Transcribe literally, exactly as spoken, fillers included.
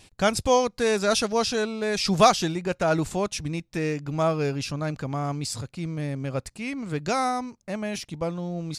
כאן ספורט, זה היה שבוע של שובה של ליגת האלופות, שמינית גמר ראשונה עם כמה משחקים מרתקים, וגם אמש קיבלנו